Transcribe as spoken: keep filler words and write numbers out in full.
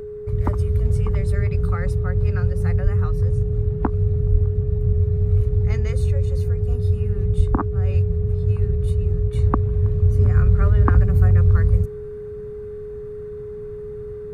As you can see, there's already cars parking on the side of the houses. And this church is freaking huge. Like, huge, huge. So yeah, I'm probably not gonna find a parking